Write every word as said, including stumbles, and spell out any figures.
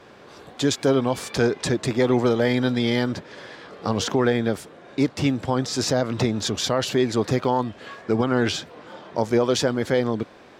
just did enough to, to, to get over the line in the end on a scoreline of eighteen points to seventeen. So Sarsfields will take on the winners of the other semi-final.